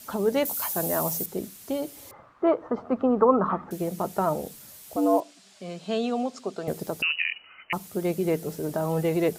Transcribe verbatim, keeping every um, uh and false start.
株で重ね合わせていって、で最終的にどんな発言パターンをこの変異を持つことによって例えばアップレギュレートするダウンレギュレート